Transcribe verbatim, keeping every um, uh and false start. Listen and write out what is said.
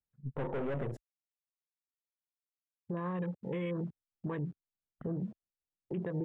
un poco ya pensar. Claro, eh, bueno, mm, y también